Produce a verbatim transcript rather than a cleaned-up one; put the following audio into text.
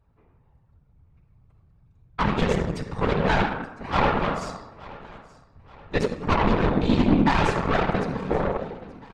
I just need to put it back to how it was. This would probably be as correct as before.